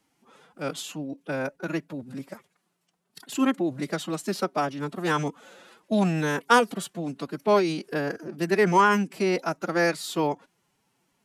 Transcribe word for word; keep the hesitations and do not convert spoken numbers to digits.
eh, su eh, Repubblica. Su Repubblica, sulla stessa pagina, troviamo un altro spunto che poi eh, vedremo anche attraverso